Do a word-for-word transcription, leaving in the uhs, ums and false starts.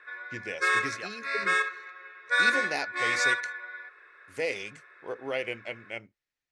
this, because yep. even even that basic vague, right, and, and, and